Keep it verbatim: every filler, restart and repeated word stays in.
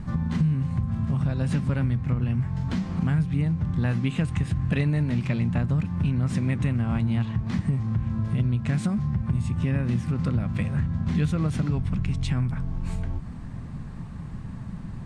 Mm, ojalá ese fuera mi problema. Más bien, las viejas que prenden el calentador y no se meten a bañar. En mi caso, ni siquiera disfruto la peda. Yo solo salgo porque es chamba.